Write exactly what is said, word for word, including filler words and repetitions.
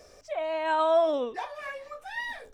เจลยังไง